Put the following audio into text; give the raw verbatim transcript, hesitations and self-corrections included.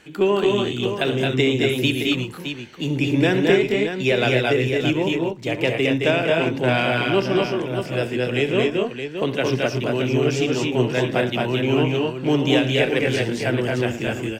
y totalmente cívico, indignante y a la vez delictivo, ya que atenta contra no solo la ciudad de Toledo, contra su patrimonio, sino contra el patrimonio mundial que representa nuestra ciudad.